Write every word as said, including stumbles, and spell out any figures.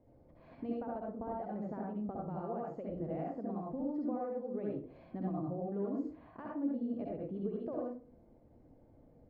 Naipapatupad ang nasabing pagbawas sa interes sa mga pull-to-variable rate ng mga home loans at magiging epektibo ito